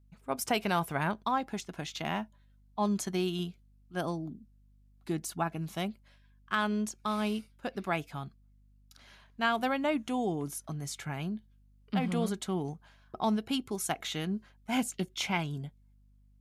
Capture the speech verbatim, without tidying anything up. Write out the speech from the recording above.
Rob's taken Arthur out. I push the pushchair onto the little goods wagon thing, and I put the brake on. Now, there are no doors on this train. No mm-hmm. doors at all. On the people section, there's a chain.